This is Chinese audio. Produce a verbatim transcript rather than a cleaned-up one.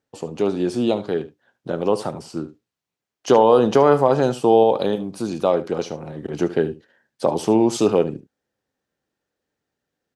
说，就是也是一样可以两个都尝试，久了你就会发现说，哎，你自己到底比较喜欢哪一个，就可以找出适合你。